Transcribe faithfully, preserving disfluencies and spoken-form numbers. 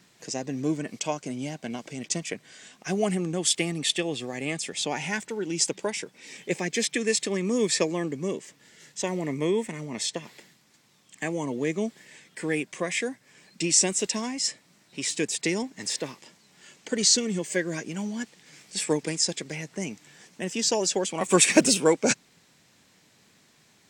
because I've been moving it and talking and yapping, not paying attention. I want him to know standing still is the right answer, so I have to release the pressure. If I just do this till he moves, he'll learn to move. So I want to move and I want to stop. I want to wiggle, create pressure, desensitize. He stood still and stop. Pretty soon he'll figure out, you know what? This rope ain't such a bad thing. And if you saw this horse when I first got this rope out,